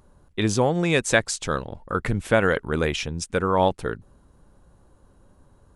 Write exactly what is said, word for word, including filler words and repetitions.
It is only its external or confederate relations that are altered.